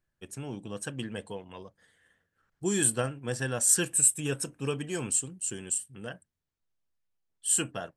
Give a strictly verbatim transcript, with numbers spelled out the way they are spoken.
uygulatabilmek olmalı. Bu yüzden mesela sırt üstü yatıp durabiliyor musun suyun üstünde? Süper.